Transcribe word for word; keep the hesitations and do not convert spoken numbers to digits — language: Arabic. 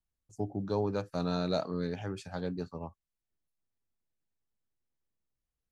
فوق الجو ده، فانا لا ما بحبش الحاجات دي صراحه.